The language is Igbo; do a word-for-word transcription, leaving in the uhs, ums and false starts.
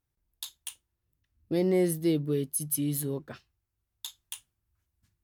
Wenesde bụ etiti izu ụka.